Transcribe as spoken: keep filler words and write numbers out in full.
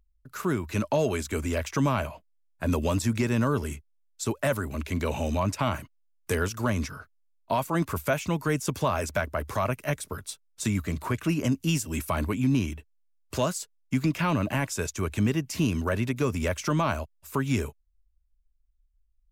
crew can always go the extra mile, and the ones who get in early so everyone can go home on time. There's Grainger, offering professional-grade supplies backed by product experts so you can quickly and easily find what you need. Plus, you can count on access to a committed team ready to go the extra mile for you.